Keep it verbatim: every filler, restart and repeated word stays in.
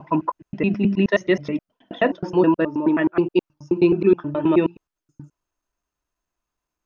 from completely tested. That was more than including